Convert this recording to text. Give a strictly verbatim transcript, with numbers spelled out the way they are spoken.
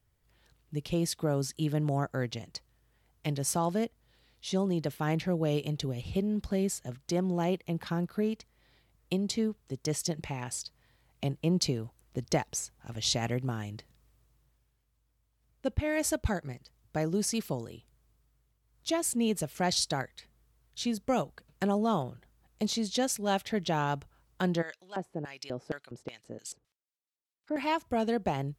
The case grows even more urgent, and to solve it, she'll need to find her way into a hidden place of dim light and concrete, into the distant past, and into the depths of a shattered mind. The Paris Apartment by Lucy Foley. Jess needs a fresh start. She's broke and alone, and she's just left her job under less than ideal circumstances. Her half-brother Ben